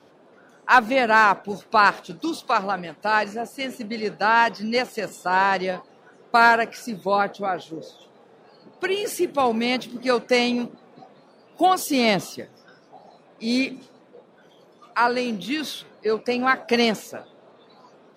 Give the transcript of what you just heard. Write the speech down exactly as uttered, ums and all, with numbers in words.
haverá, por parte dos parlamentares, a sensibilidade necessária para que se vote o ajuste. Principalmente porque eu tenho consciência e, além disso, eu tenho a crença